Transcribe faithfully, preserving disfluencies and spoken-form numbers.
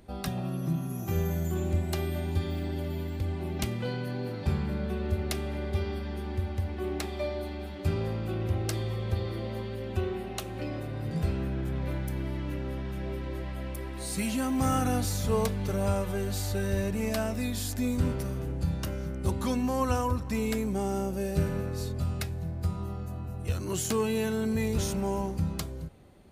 Si llamaras otra vez sería distinto, no como la última vez. Ya no soy el mismo.